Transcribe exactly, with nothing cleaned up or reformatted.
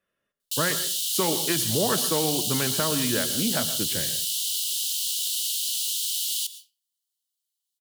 right? So it's more so the mentality that we have to change.